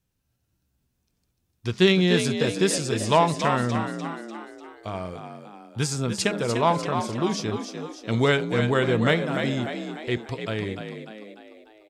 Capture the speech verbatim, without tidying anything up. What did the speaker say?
The thing is that this is a long-term, uh, this is an attempt at a long-term solution, and where and where there may not be a, a